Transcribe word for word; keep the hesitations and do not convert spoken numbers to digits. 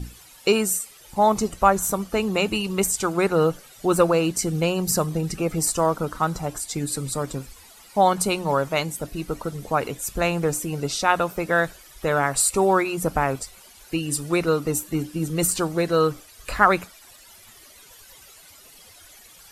is haunted by something. Maybe Mister Riddle was a way to name something to give historical context to some sort of haunting or events that people couldn't quite explain. They're seeing the shadow figure. There are stories about these Riddle, this, these, these Mister Riddle characters